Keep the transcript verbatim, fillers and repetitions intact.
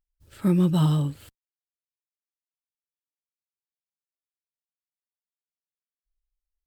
from above.